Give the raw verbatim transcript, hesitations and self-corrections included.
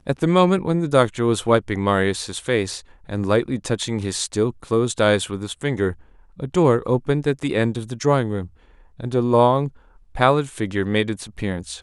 At the moment when the doctor was wiping Marius's face and lightly touching his still closed eyes with his finger, a door opened at the end of the drawing-room, and a long, pallid figure made its appearance.